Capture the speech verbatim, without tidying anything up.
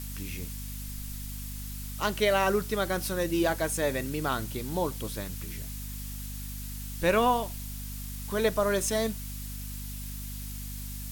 Anche la, l'ultima canzone di acca sette, Mi manchi, è molto semplice. Però quelle parole semplici